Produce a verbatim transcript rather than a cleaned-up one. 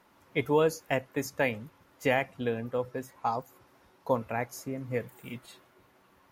It was at this time Jack learned of his half-Contraxian heritage.